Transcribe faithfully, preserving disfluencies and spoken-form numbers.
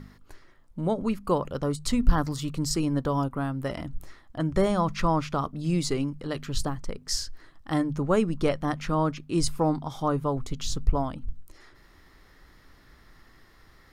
And what we've got are those two paddles you can see in the diagram there, and they are charged up using electrostatics, and the way we get that charge is from a high voltage supply.